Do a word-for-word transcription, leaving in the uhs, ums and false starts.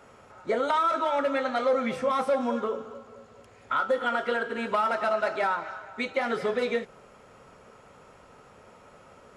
എല്ലാവർക്കും അവന്റെ മേലെ നല്ലൊരു വിശ്വാസവുമുണ്ട്. അത് കണക്കിലെടുത്തിന് ഈ ബാലക്കാർ എന്താക്കിയാ പിറ്റാണ് സുബൈക്ക്